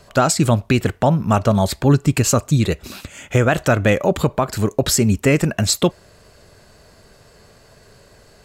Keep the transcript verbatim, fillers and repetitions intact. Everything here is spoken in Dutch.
adaptatie van Peter Pan, maar dan als politieke satire. Hij werd daarbij opgepakt voor obsceniteiten en stop